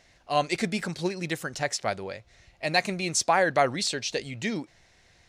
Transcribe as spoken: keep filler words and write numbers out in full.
Um, it could be completely different text, by the way. And that can be inspired by research that you do.